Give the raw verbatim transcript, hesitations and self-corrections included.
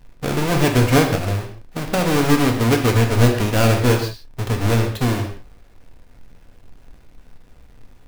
But we won't get the drink out of it. I'm probably a little of the liquid had to emptied out of this into the other two.